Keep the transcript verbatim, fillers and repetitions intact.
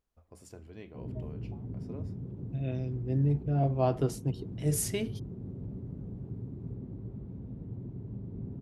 Was ist denn Vinegar auf Deutsch? Weißt du das? Äh, Vinegar, war das nicht Essig?